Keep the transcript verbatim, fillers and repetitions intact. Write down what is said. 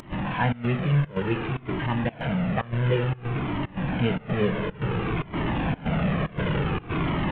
I'm waiting for Ricky to come back from Tanglin. Yes, yes.